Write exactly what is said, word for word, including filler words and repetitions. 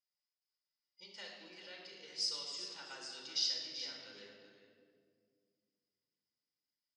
این تک‌محیط رنگ احساسی و تغزلی شدیدی هم داره.